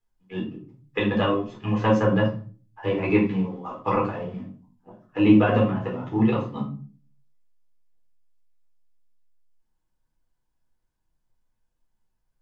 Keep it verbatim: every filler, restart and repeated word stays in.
الفيلم ده أو المسلسل ده هيعجبني وهتفرج عليه يعني. خليك بعد ما هتبعتهولي أصلا.